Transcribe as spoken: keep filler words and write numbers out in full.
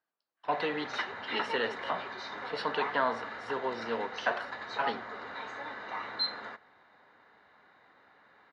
trente-huit quai Célestin, soixante-quinze zéro zéro quatre Paris.